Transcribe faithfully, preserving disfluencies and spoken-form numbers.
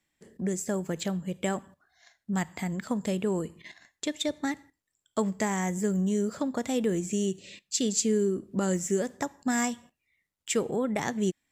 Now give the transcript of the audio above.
đưa sâu vào trong huyệt động. Mặt hắn không thay đổi, chớp chớp mắt. Ông ta dường như không có thay đổi gì, chỉ trừ bờ giữa tóc mai, chỗ đã vì